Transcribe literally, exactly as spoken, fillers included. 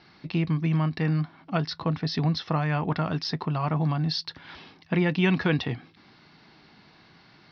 geben, wie man denn als konfessionsfreier oder als säkularer Humanist reagieren könnte.